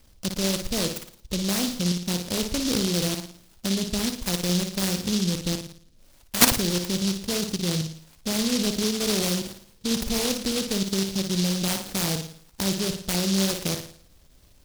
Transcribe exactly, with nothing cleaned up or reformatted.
At their approach, the mountains had opened a little, and the bagpiper had gone in with them. Afterwards, in his place again, finding the three little ones, he told the adventures had remained outside, as if by a miracle.